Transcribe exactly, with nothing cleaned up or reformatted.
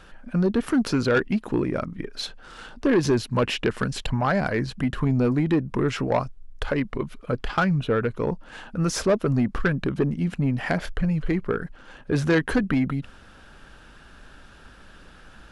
and the differences are equally obvious. There is as much difference to my eyes between the leaded bourgeois type of a Times article and the slovenly print of an evening halfpenny paper as there could be between